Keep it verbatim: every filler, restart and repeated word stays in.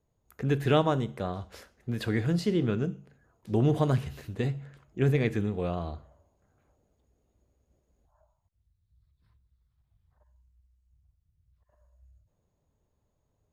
근데 드라마니까 근데 저게 현실이면은 너무 화나겠는데? 이런 생각이 드는 거야.